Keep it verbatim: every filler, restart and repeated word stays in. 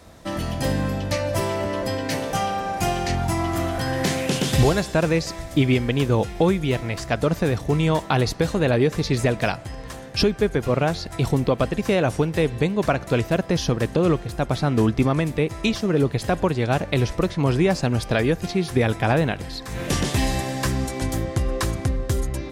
Buenas tardes y bienvenido hoy viernes catorce de junio al Espejo de la Diócesis de Alcalá. Soy Pepe Porras y junto a Patricia de la Fuente vengo para actualizarte sobre todo lo que está pasando últimamente y sobre lo que está por llegar en los próximos días a nuestra diócesis de Alcalá de Henares.